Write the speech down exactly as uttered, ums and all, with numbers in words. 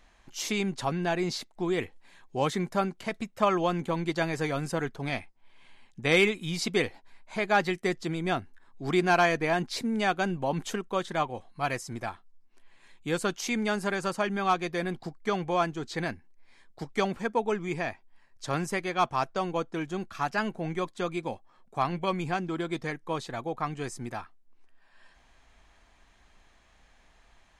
취임 전날인 십구 일 워싱턴 캐피털 원 경기장에서 연설을 통해 내일 이십 일 해가 질 때쯤이면 우리나라에 대한 침략은 멈출 것이라고 말했습니다. 이어서 취임 연설에서 설명하게 되는 국경 보안 조치는 국경 회복을 위해 전 세계가 봤던 것들 중 가장 공격적이고 광범위한 노력이 될 것이라고 강조했습니다.